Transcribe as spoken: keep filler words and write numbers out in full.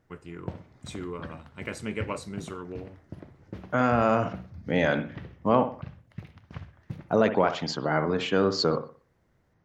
with you to, uh, I guess, make it less miserable? Uh, man. Well, I like watching survivalist shows, so